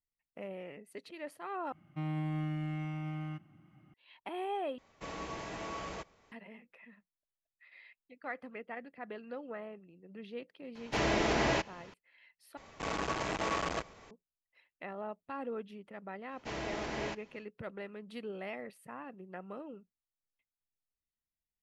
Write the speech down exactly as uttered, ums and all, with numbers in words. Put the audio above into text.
Eh, você tira só é, careca. Que corta metade do cabelo não é, menina, do jeito que a gente faz. Só ela parou de trabalhar porque ela teve aquele problema de ler, sabe, na mão.